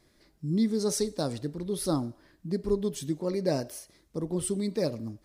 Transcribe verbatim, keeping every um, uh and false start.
níveis aceitáveis de produção de produtos de qualidade para o consumo interno